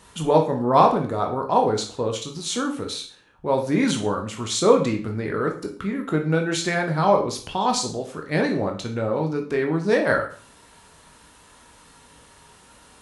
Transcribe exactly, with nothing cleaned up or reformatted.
As Welcome Robin got were always close to the surface, while these worms were so deep in the earth that Peter couldn't understand how it was possible for anyone to know that they were there.